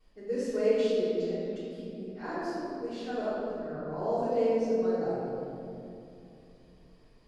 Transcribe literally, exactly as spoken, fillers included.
In this way, she intended to keep me absolutely shut up with her all the days of my life.